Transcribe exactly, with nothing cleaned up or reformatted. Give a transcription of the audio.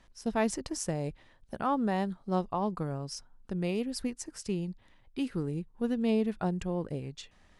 Suffice it to say that all men love all girls, the maid of sweet sixteen equally with the maid of untold age.